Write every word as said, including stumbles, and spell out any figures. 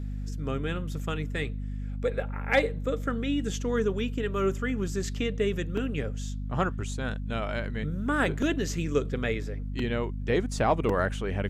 Momentum's a funny thing. But I, but for me, the story of the weekend in Moto three was this kid, David Munoz. one hundred percent. No, I mean... My goodness, he looked amazing. You know, David Salvador actually had a